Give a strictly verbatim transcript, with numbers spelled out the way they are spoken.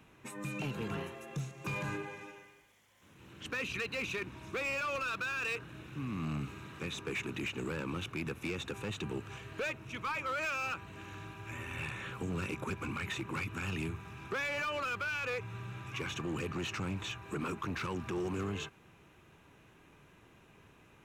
everywhere. Special edition. Read all about it. Hmm. Best special edition around must be the Fiesta Festival. Bet your paper here. All that equipment makes it great value. Read all about it. Adjustable head restraints, remote control door mirrors.